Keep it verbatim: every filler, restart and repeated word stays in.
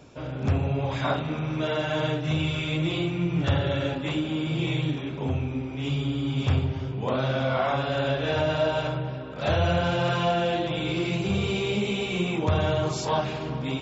محمد النبي الأمي وعلى آله وصحبه